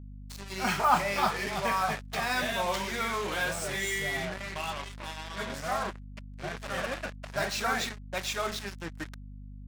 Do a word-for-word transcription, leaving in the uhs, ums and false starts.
K G Y M O U S E. That shows you. That shows you the